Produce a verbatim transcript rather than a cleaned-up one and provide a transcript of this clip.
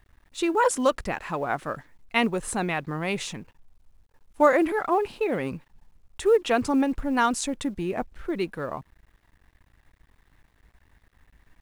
She was looked at, however, and with some admiration, for in her own hearing two gentlemen pronounced her to be a pretty girl.